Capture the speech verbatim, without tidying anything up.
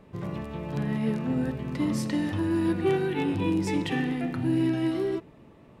I would disturb your easy tranquility.